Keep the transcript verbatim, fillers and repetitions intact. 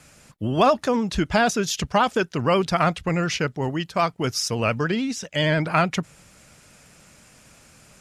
Welcome to Passage to Profit, the road to entrepreneurship, where we talk with celebrities and entrepreneurs